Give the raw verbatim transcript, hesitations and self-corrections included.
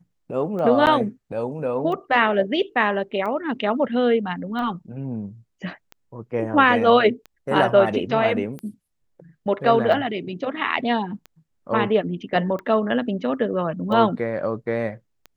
Đúng đúng rồi, không? đúng đúng. Hút vào là rít vào là kéo, là kéo một hơi mà, đúng không? Ừ. Trời, Ok, ok. hòa rồi. Thế là Hòa rồi, hòa chị điểm, cho hòa em điểm. một Thế câu nữa là là để mình chốt hạ nha. Hòa o- điểm thì chỉ cần một câu nữa là mình chốt được rồi, đúng không? ok, ok.